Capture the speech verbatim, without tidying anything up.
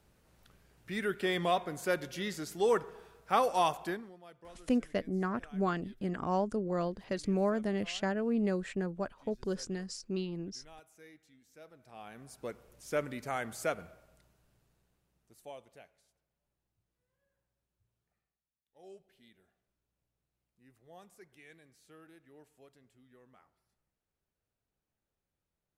Peter came up and said to Jesus, "Lord, how often will my brother..." Think that not one in all the world has more than a shadowy notion of what hopelessness means. Do not say to you seven times, but seventy times seven. That's far the text. Oh, Peter, you've once again inserted your foot into your mouth.